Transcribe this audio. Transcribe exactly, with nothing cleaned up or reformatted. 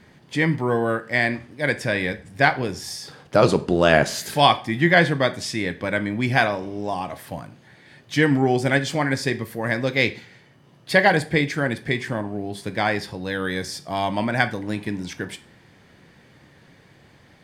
Jim Breuer, and I got to tell you, that was... That was a blast. Fuck, dude. You guys are about to see it, but, I mean, we had a lot of fun. Jim rules, and I just wanted to say beforehand, look, hey, check out his Patreon. His Patreon rules. The guy is hilarious. Um, I'm going to have the link in the description.